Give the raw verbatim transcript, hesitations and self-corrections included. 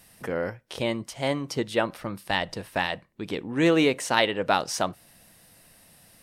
can tend to jump from fad to fad. We get really excited about something.